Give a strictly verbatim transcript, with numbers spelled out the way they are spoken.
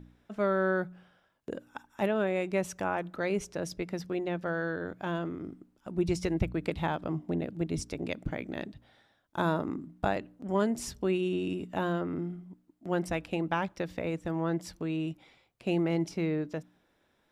Never, I don't know, I guess God graced us because we never, um, we just didn't think we could have them. We, we just didn't get pregnant. Um, but once we, um, once I came back to faith and once we came into the